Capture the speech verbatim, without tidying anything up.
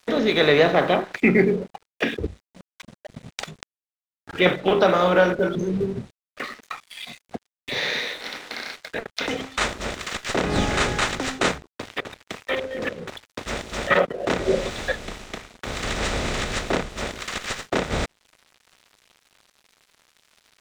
Esto sí que le voy a sacar. Qué puta madura el celular.